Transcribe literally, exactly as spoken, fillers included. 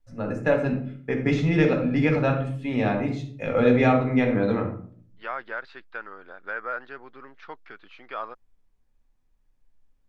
aslında. İstersen beşinci lige, lige kadar düşsün yani. Hiç e, öyle bir yardım gelmiyor değil mi? Ya gerçekten öyle ve bence bu durum çok kötü çünkü adam